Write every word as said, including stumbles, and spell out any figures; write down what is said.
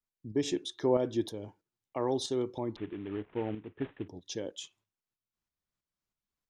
Bishops coadjutor are also appointed in the Reformed Episcopal Church.